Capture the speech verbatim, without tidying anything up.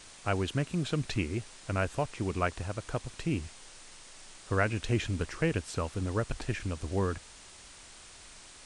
I was making some tea, and I thought you would like to have a cup of tea." Her agitation betrayed itself in the repetition of the word.